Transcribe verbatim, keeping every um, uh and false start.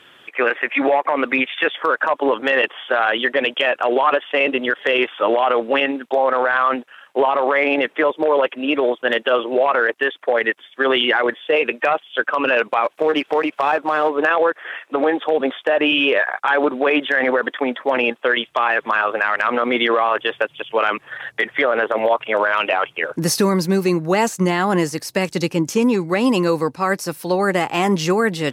Because if you walk on the beach just for a couple of minutes, uh, you're going to get a lot of sand in your face, a lot of wind blowing around, a lot of rain. It feels more like needles than it does water at this point. It's really, I would say, the gusts are coming at about forty, forty-five miles an hour. The wind's holding steady. I would wager anywhere between twenty and thirty-five miles an hour. Now, I'm no meteorologist. That's just what I've been feeling as I'm walking around out here. The storm's moving west now and is expected to continue raining over parts of Florida and Georgia